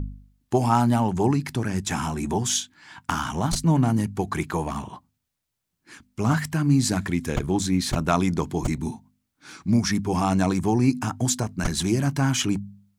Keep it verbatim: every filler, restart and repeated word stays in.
Poháňal voly, ktoré ťahali voz a hlasno na ne pokrikoval. Plachtami zakryté vozy sa dali do pohybu. Muži poháňali voly a ostatné zvieratá šli